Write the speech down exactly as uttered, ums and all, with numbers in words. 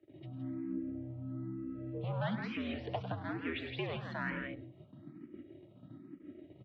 You might choose a familiar spirit sign.